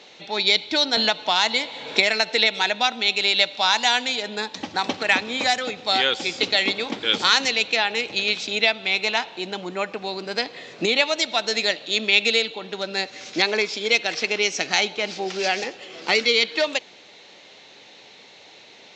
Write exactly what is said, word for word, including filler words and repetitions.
ഇപ്പോൾ ഏറ്റവും നല്ല പാല് കേരളത്തിലെ മലബാർ മേഖലയിലെ പാലാണ് എന്ന് നമുക്കൊരു അംഗീകാരവും ഇപ്പോൾ കിട്ടിക്കഴിഞ്ഞു. ആ നിലയ്ക്കാണ് ഈ ക്ഷീര മേഖല ഇന്ന് മുന്നോട്ട് പോകുന്നത്. നിരവധി പദ്ധതികൾ ഈ മേഖലയിൽ കൊണ്ടുവന്ന് ഞങ്ങൾ ഈ ക്ഷീര കർഷകരെ സഹായിക്കാൻ പോകുകയാണ്. അതിൻ്റെ ഏറ്റവും